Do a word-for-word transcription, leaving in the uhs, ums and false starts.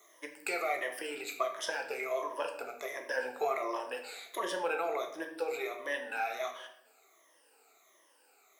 Keväinen fiilis, vaikka säät ei ole ollut välttämättä ihan täysin kohdallaan, niin tuli semmoinen olo, että nyt tosiaan mennään. Ja